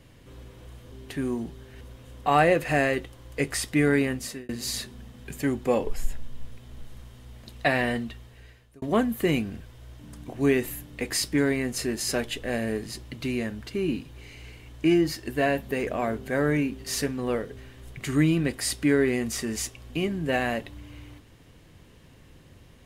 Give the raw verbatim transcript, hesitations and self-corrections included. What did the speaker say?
to, I have had experiences through both. And the one thing with experiences such as D M T is that they are very similar dream experiences in that